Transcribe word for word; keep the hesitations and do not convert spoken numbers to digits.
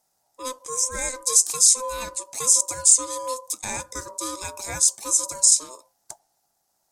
Le pouvoir discrétionnaire du président se limite à accorder la grâce présidentielle.